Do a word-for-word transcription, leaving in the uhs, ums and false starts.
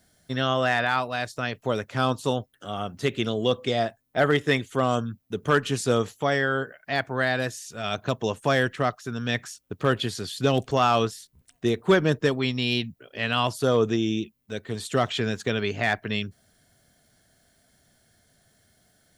you know, all that out last night for the council, um, taking a look at everything from the purchase of fire apparatus, uh, a couple of fire trucks in the mix, the purchase of snow plows, the equipment that we need, and also the the construction that's going to be happening.